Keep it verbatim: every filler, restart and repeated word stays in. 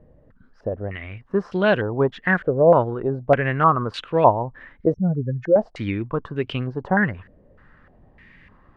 said Renee. "This letter, which, after all, is but an anonymous scrawl, is not even addressed to you, but to the king's attorney."